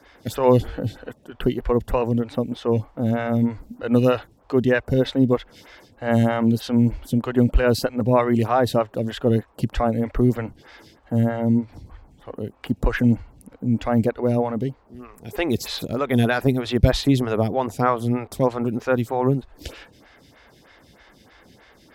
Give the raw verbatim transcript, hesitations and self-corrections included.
So a tweet you put up twelve hundred and something. So um, another good year personally, but um, there's some some good young players setting the bar really high. So I've I've just got to keep trying to improve and um, sort of keep pushing and try and get to where I want to be. I think it's uh, looking at it. I think it was your best season with about one thousand twelve hundred thirty-four runs.